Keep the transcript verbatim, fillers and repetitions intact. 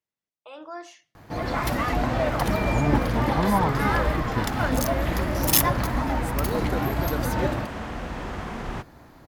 English?